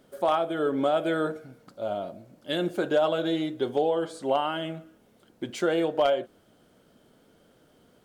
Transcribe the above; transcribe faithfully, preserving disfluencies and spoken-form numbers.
father or mother, uh, infidelity, divorce, lying, betrayal by